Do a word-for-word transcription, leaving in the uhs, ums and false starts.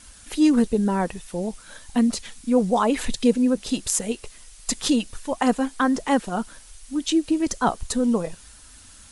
Few had been married before, and your wife had given you a keepsake, to keep for ever and ever. Would you give it up to a lawyer?"